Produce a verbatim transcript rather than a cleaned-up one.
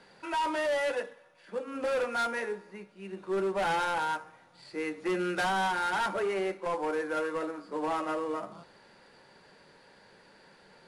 নামের সুন্দর নামের জিকির করবা, সে জিন্দা হয়ে কবরে যাবে। বলেন সুবহানাল্লাহ।